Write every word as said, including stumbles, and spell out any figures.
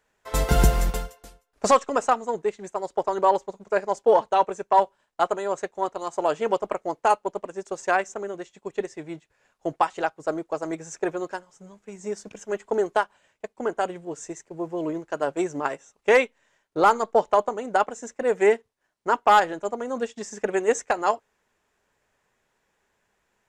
Pessoal, de começarmos, não deixe de visitar nosso portal unibalas ponto com ponto br, nosso portal principal. Lá também você conta na nossa lojinha, botão para contato, botão para as redes sociais. Também não deixe de curtir esse vídeo, compartilhar com os amigos, com as amigas, se inscrever no canal se não fez isso, e principalmente comentar. É comentário de vocês que eu vou evoluindo cada vez mais, ok? Lá no portal também dá para se inscrever na página, então também não deixe de se inscrever nesse canal.